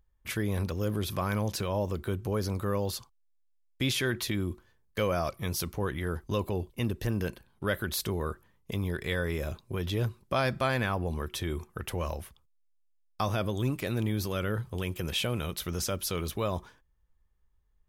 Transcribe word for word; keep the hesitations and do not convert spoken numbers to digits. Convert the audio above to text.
tree and delivers vinyl to all the good boys and girls. Be sure to go out and support your local independent record store in your area, would you? Buy, buy an album or two or twelve. I'll have a link in the newsletter, a link in the show notes for this episode as well.